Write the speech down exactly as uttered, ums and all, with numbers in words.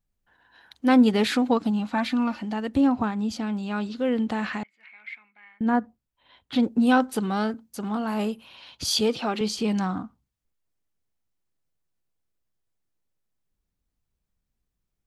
那你的生活肯定发生了很大的变化。你想，你要一个人带孩子，还要上班，那这你要怎么怎么来协调这些呢？